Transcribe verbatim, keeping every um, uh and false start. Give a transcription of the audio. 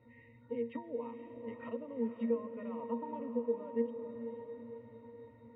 えー、今日は体の内側から温まることができ